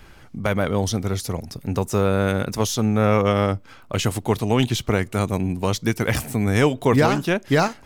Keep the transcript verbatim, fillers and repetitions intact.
bij, bij ons in het restaurant. En dat, uh, het was een, uh, als je over korte lontjes spreekt, nou, dan was dit er echt een heel kort ja? lontje. Ja?